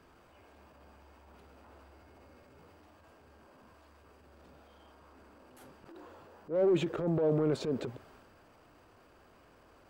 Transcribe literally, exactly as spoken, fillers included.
Why was your combine winner sent to